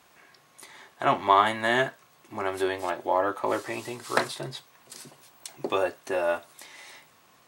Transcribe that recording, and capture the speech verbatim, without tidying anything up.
I don't mind that when I'm doing like watercolor painting, for instance, but uh,